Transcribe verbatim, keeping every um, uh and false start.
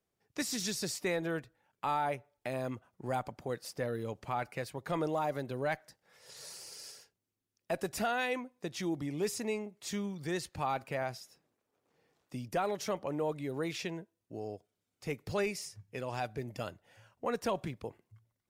This is just a standard I Am Rapaport Stereo podcast. We're coming live and direct. At the time that you will be listening to this podcast, the Donald Trump inauguration will take place. It'll have been done. I want to tell people,